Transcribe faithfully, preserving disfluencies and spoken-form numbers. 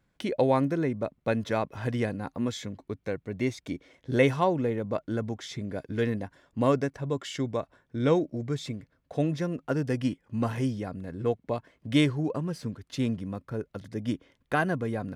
ꯀꯤ ꯑꯋꯥꯡꯗ ꯂꯩꯕ ꯄꯟꯖꯥꯕ, ꯍꯔꯤꯌꯥꯅꯥ ꯑꯃꯁꯨꯡ ꯎꯠꯇꯔ ꯄ꯭ꯔꯗꯦꯁꯀꯤ ꯂꯩꯍꯥꯎ ꯂꯩꯔꯕ ꯂꯧꯕꯨꯛꯁꯤꯡꯒ ꯂꯣꯏꯅꯅ ꯃꯗꯨꯗ ꯊꯕꯛ ꯁꯨꯕ ꯂꯧ ꯎꯕꯁꯤꯡ, ꯈꯣꯡꯖꯪ ꯑꯗꯨꯗꯒꯤ ꯃꯍꯩ ꯌꯥꯝꯅ ꯂꯣꯛꯄ ꯒꯦꯍꯨ ꯑꯃꯁꯨꯡ ꯆꯦꯡꯒꯤ ꯃꯈꯜ ꯑꯗꯨꯗꯒꯤ ꯀꯥꯟꯅꯕ ꯌꯥꯝꯅ